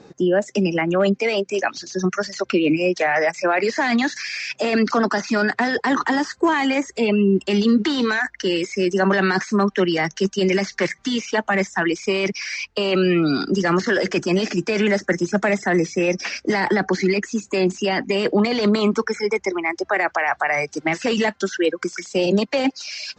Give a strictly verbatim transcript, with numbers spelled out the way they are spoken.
en el año veinte veinte, digamos, esto es un proceso que viene ya de hace varios años, eh, con ocasión a, a, a las cuales eh, el INVIMA, que es, eh, digamos, la máxima autoridad que tiene la experticia para establecer, eh, digamos, el que tiene el criterio y la experticia para establecer la, la posible existencia de un elemento que es el determinante para, para, para determinar si hay lactosuero, que es el C N P,